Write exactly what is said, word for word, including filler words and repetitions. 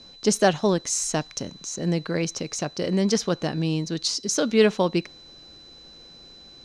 just that whole acceptance and the grace to accept it. And then just what that means, which is so beautiful because